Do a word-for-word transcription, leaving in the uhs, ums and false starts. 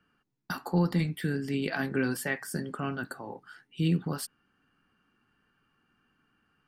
According to the Anglo-Saxon Chronicle, he was